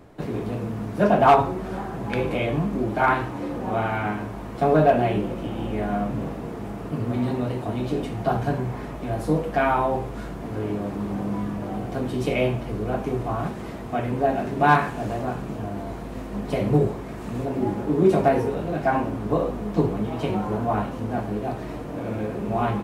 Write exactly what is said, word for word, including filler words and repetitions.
Thì bệnh nhân rất là đau, nghe kém, ù tai, và trong giai đoạn này thì uh, bệnh nhân có thể có những triệu chứng toàn thân như là sốt cao, rồi um, thậm chí trẻ em thể rối loạn tiêu hóa. Và đến giai đoạn thứ ba là giai đoạn uh, chảy mủ, những con mủ ứ trong tay giữa rất là căng, vỡ thủng vào những chảy mủ ra ngoài. Chúng ta thấy là uh, ngoài